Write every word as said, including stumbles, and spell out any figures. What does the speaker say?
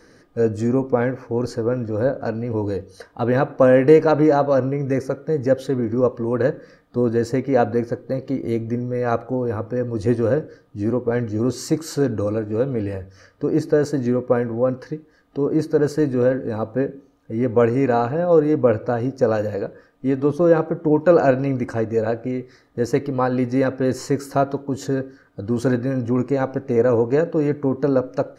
Zero point four seven जो है earning हो गए। अब यहाँ पर डे का भी आप अर्निंग देख सकते हैं जब से वीडियो अपलोड है। तो जैसे कि आप देख सकते हैं कि एक दिन में आपको यहाँ पे मुझे जो है zero point zero six dollar जो है मिले हैं। तो इस तरह से ज़ीरो पॉइंट वन थ्री, तो इस तरह से जो है यहाँ पे ये बढ़ ही रहा है और ये बढ़ता ही चला जाएगा। ये दोस्तों यहाँ पे टोटल अर्निंग दिखाई दे रहा है कि जैसे कि मान लीजिए यहाँ पे सिक्स था तो कुछ दूसरे दिन जुड़ के यहाँ पे तेरह हो गया, तो ये टोटल अब तक